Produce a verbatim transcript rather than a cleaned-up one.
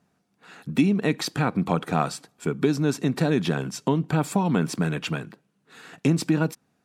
dem Expertenpodcast für Business Intelligence und Performance Management. Inspiration